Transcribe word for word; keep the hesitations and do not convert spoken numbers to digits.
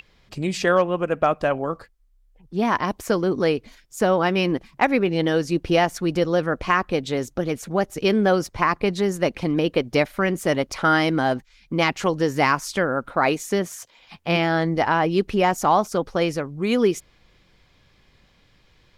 Can you share a little bit about that work? Yeah, absolutely. So, I mean, everybody knows U P S, we deliver packages, but it's what's in those packages that can make a difference at a time of natural disaster or crisis. And uh, U P S also plays a really